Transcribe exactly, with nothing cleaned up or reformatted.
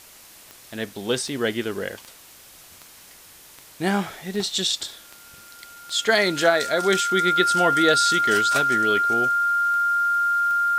and a Blissey regular rare. Now, it is just strange. I, I wish we could get some more V S Seekers. That'd be really cool.